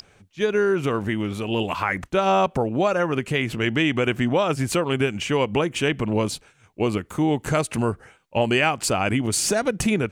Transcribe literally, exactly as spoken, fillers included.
jitters or if he was a little hyped up or whatever the case may be. But if he was, he certainly didn't show it. Blake Shapen was was a cool customer on the outside. He was seventeen of